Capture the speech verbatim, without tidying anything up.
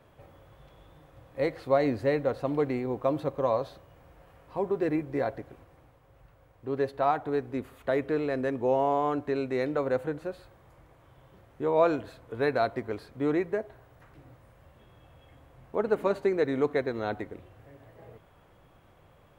X, Y, Z or somebody who comes across, how do they read the article? Do they start with the title and then go on till the end of references? You have all read articles. Do you read that? What is the first thing that you look at in an article?